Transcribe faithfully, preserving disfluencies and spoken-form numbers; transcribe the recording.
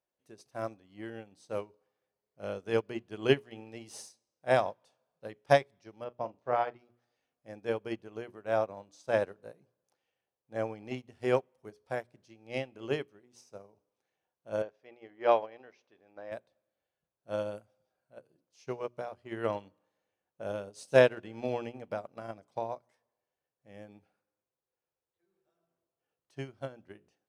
this time of the year, and so uh, they'll be delivering these out. They package them up on Friday, and they'll be delivered out on Saturday. Now, we need help with packaging and delivery, so uh, if any of y'all are interested in that, uh, uh, show up out here on uh, Saturday morning about nine o'clock, and two hundred